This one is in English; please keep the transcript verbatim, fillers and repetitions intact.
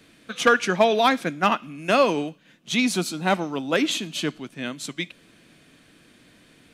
to church your whole life and not know Jesus and have a relationship with him. So be